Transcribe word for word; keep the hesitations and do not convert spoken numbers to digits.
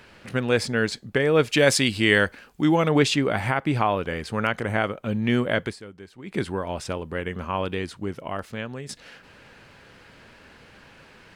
Listeners, Bailiff Jesse here. We want to wish you a happy holidays. We're not going to have a new episode this week as we're all celebrating the holidays with our families.